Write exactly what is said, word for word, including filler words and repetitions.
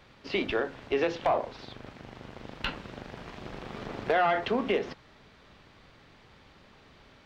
Procedure is as follows. There are two discs.